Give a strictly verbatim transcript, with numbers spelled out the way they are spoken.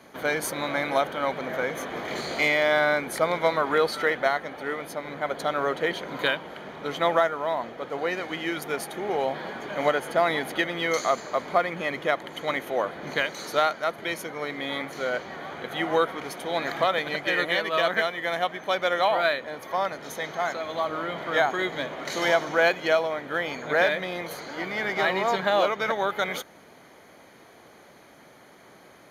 face, some of them aim left and open the face, and some of them are real straight back and through, and some of them have a ton of rotation. Okay. There's no right or wrong, but the way that we use this tool and what it's telling you, it's giving you a, a putting handicap of twenty-four. Okay. So that, that basically means that if you work with this tool and you're putting, you get your handicap lower. down, you're going to help you play better golf. Right. And it's fun at the same time. So I have a lot of room for yeah. improvement. So we have red, yellow, and green. Okay. Red means you need to get I a little, need some help. little bit of work on your